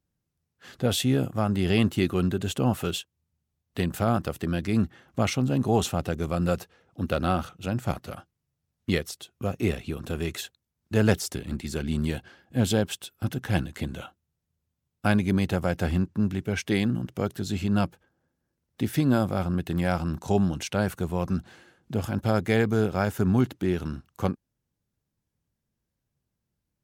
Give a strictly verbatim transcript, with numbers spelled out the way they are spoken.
Das hier waren die Rentiergründe des Dorfes. Den Pfad, auf dem er ging, war schon sein Großvater gewandert und danach sein Vater. Jetzt war er hier unterwegs, der Letzte in dieser Linie. Er selbst hatte keine Kinder. Einige Meter weiter hinten blieb er stehen und beugte sich hinab. Die Finger waren mit den Jahren krumm und steif geworden, doch ein paar gelbe, reife Multbeeren konnten